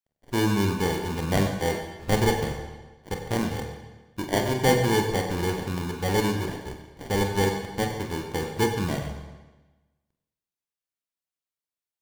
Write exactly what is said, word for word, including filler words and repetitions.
Filming day in the month of February, September, the Agricultural Population in the Valley District celebrates a festival called Christmas.